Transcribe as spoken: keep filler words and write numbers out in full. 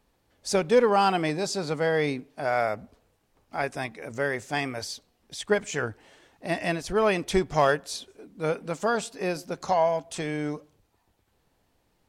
So Deuteronomy, this is a very, uh, I think, a very famous scripture, and, and it's really in two parts. The, the first is the call to